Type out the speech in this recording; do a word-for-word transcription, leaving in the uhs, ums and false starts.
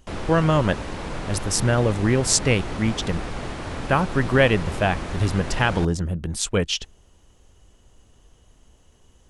For a moment, as the smell of real steak reached him, Doc regretted the fact that his metabolism had been switched.